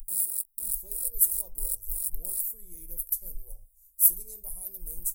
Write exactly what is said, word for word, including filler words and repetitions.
Clayton is club roll, the more creative tin roll, sitting in behind the main